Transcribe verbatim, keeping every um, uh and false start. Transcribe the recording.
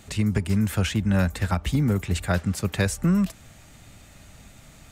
Team beginnen, verschiedene Therapiemöglichkeiten zu testen.